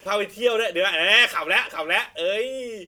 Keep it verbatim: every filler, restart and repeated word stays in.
พาไปเที่ยวด้วยเดี๋ยวแหมขับแล้วขับแล้วเอ้ย